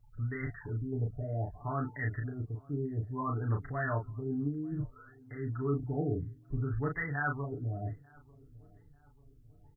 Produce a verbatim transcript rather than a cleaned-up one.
Knicks and be in the playoff hunt and to make a serious run in the playoffs, they need a good goal. Because what they have right now